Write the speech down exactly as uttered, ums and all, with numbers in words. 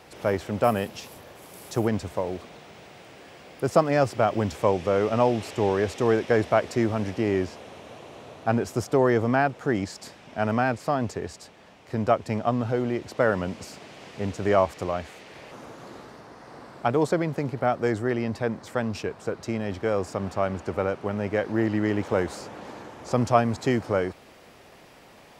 place from Dunwich to Winterfold. There's something else about Winterfold though, an old story, a story that goes back two hundred years. And it's the story of a mad priest and a mad scientist conducting unholy experiments into the afterlife. I'd also been thinking about those really intense friendships that teenage girls sometimes develop when they get really, really close, sometimes too close.